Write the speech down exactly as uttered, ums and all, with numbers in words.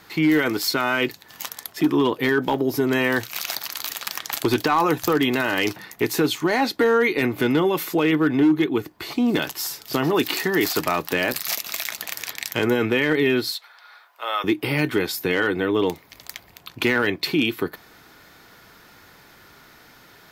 here on the side. See the little air bubbles in there? It was a dollar thirty-nine. It says raspberry and vanilla flavor nougat with peanuts. So I'm really curious about that. And then there is uh, the address there and their little guarantee for